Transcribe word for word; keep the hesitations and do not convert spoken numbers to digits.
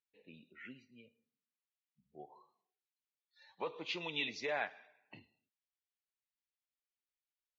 этой жизни Бог. Вот почему нельзя